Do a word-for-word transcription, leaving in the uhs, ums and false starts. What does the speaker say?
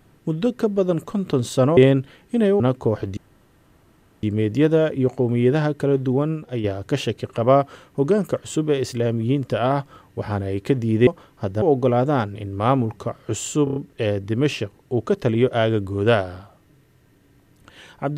muddo ka badan konton sano inay una koox diimeedyada iyo qowmiyadaha kala duwan ayaa ka shaki qaba hoggaanka cusub ee islaamiyiinta ah waxaana ay ka diideen haddana u ogolaadaan in maamulka cusub ee Dimashq uu ka taliyo aagagooda.